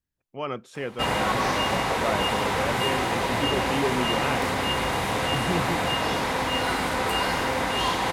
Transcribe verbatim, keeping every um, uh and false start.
Bueno, sí, tú eres el típico tío millonario.